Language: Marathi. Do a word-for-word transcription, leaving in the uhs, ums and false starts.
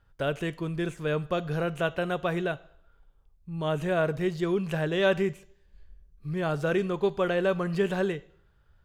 आत्ताच एक उंदीर स्वयंपाकघरात जाताना पाहिला. माझे अर्धे जेवून झालेय आधीच. मी आजारी नको पडायला म्हणजे झाले.